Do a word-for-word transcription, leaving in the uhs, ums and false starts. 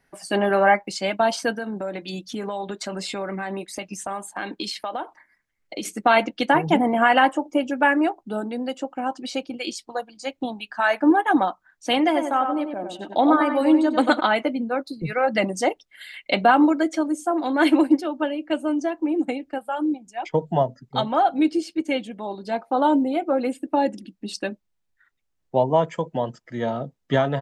profesyonel olarak bir şeye başladım. Böyle bir iki yıl oldu çalışıyorum. Hem yüksek lisans hem iş falan. İstifa edip Hı giderken hı. hani hala çok tecrübem yok. Döndüğümde çok rahat bir şekilde iş bulabilecek miyim bir kaygım var ama senin de hesabını yapıyorum şimdi. on ay boyunca bana ayda bin dört yüz euro ödenecek. E ben burada çalışsam on ay boyunca o parayı kazanacak mıyım? Hayır, kazanmayacağım. Çok mantıklı. Ama müthiş bir tecrübe olacak falan diye böyle istifa edip gitmiştim. Vallahi çok mantıklı ya. Yani